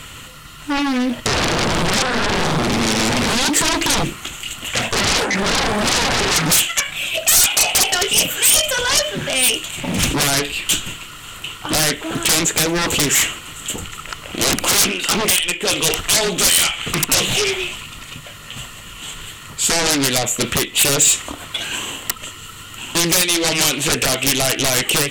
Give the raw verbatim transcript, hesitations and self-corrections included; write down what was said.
Hmm. Çok iyi. Okay, read the life of me. Like, like, don't get walkies. I'm getting a goggle. Oh dear. Sorry we lost the pictures. If anyone wants a doggy like Loki,